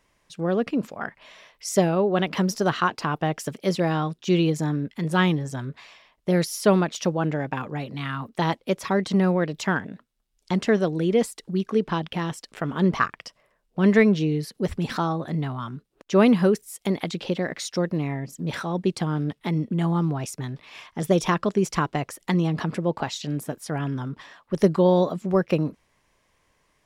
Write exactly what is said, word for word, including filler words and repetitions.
we're looking for. So when it comes to the hot topics of Israel, Judaism, and Zionism, there's so much to wonder about right now that it's hard to know where to turn. Enter the latest weekly podcast from Unpacked, Wondering Jews with Michal and Noam. Join hosts and educator extraordinaires Michal Biton and Noam Weissman as they tackle these topics and the uncomfortable questions that surround them with the goal of working